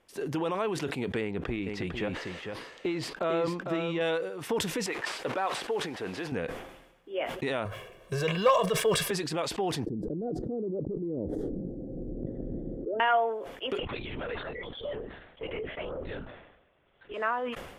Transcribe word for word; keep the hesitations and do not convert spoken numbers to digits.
when I was looking at being a P E teacher, P E teacher is, um, is um, the uh, Fortiphysics about Sportingtons, isn't it? Yes. Yeah. There's a lot of the Fortiphysics about Sportingtons, and that's kind of what put me off. Well, if but, but you managed to do things, you know.